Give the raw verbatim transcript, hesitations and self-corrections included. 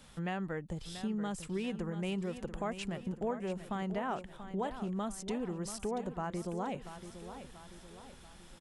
remembered that he must read the remainder of the parchment in order to find out what he must do to restore the body to life.